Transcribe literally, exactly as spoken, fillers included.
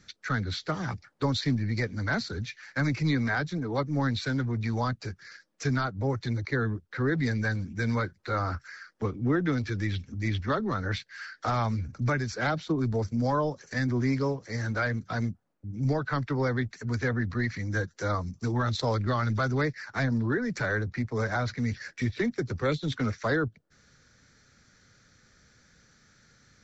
trying to stop don't seem to be getting the message. I mean, can you imagine what more incentive would you want to, to not vote in the Car- Caribbean than, than what, uh, what we're doing to these, these drug runners? Um, but it's absolutely both moral and legal. And I'm, I'm more comfortable every, with every briefing that, um, that we're on solid ground. And by the way, I am really tired of people asking me, do you think that the president's going to fire